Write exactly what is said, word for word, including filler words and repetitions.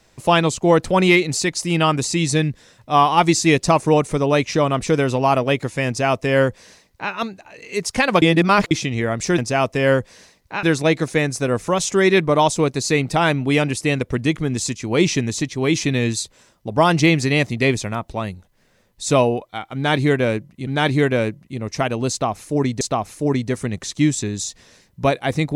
final score, twenty-eight and sixteen on the season. Uh, obviously a tough road for the Lake Show, and I'm sure there's a lot of Laker fans out there. I'm, it's kind of a demarcation here. I'm sure fans out there. There's Laker fans that are frustrated, but also at the same time, we understand the predicament, the situation. The situation is LeBron James and Anthony Davis are not playing. So I'm not here to I'm not here to you know try to list off forty list off forty different excuses, but I think